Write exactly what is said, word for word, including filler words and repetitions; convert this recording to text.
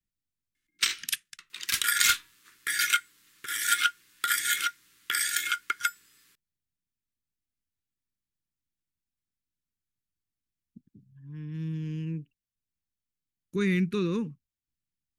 हम्म, कोई हिंट तो दो।